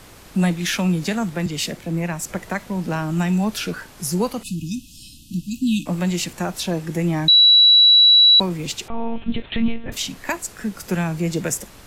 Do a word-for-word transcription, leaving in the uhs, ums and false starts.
W najbliższą niedzielę odbędzie się premiera spektaklu dla najmłodszych Złotopióri. Dokładniej odbędzie się w Teatrze Gdynia. Powieść o dziewczynie ze wsi Kack, która wiedzie bez